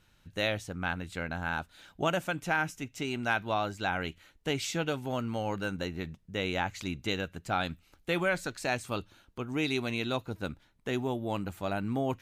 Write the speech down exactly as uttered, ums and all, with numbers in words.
There's a manager and a half. What a fantastic team that was, Larry. They should have won more than they did. They actually did at the time. They were successful, but really when you look at them, they were wonderful, and more